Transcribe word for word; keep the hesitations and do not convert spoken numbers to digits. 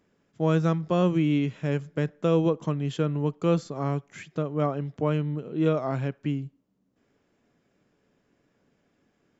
for example we have better work condition workers are treated well employer are happy